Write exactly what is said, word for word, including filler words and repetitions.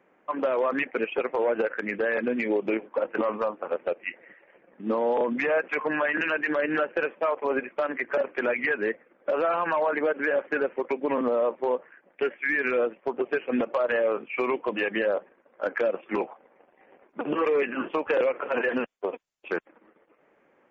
هم د عوامي پرشر په وجه کني دا نه نیو دوی قاتلان ځان سره ساتي نو بیا چې کوم ماینونه دي ماینونه صرف ساوث وزیرستان کې کار په لګیا دي هغه هم اولي بعد بیا افته د فوټوګونو په تصویر فوټو سیشن لپاره شروع کو بیا بیا کار سلوک د نورو اجنسو کې راځي